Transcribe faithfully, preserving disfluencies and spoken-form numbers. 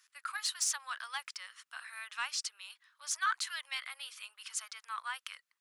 The course was somewhat elective, but her advice to me was not to admit anything because I did not like it.